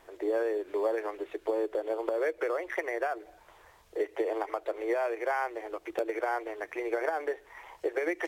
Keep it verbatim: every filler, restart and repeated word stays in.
cantidad de lugares donde se puede tener un bebé, pero en general, este, en las maternidades grandes, en los hospitales grandes, en las clínicas grandes, el bebé